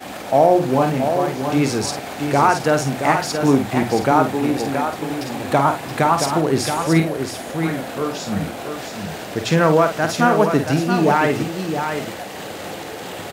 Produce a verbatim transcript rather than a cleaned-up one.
all one in Christ Jesus. God doesn't exclude people. God believes in God. Gospel is free, is free person. But you know what? That's not what the D E I